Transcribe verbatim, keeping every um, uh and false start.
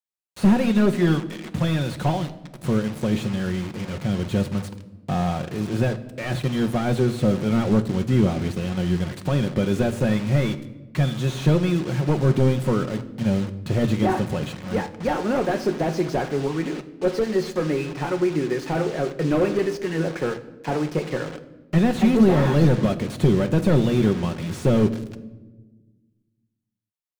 So how do you know if your plan is calling for inflationary, you know, kind of adjustments? Uh, is, is that asking your advisors, so they're not working with you, obviously, I know you're going to explain it, but is that saying, hey, kind of just show me what we're doing for, uh, you know, to hedge against yeah. inflation? Right? Yeah, yeah, well, no, that's, that's exactly what we do. What's in this for me? How do we do this? How do, uh, knowing that it's going to occur, how do we take care of it? And that's usually our later buckets too, right? That's our later money. So